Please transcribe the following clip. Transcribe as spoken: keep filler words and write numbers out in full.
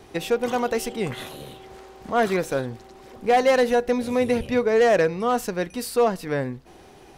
Deixa eu tentar matar esse aqui. Mais desgraçado. Galera, já temos uma Enderpeel, galera. Nossa, velho, que sorte, velho.